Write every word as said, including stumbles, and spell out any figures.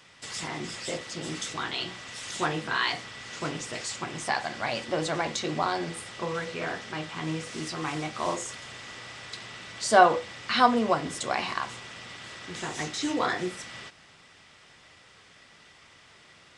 ten, fifteen, twenty, twenty-five, twenty-six, twenty-seven, right? Those are my two ones over here, my pennies. These are my nickels. So how many ones do I have? I've got my two ones.